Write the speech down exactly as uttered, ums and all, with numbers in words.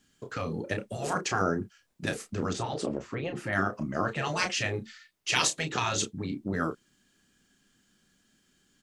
co and overturn the, the results of a free and fair American election just because we, we're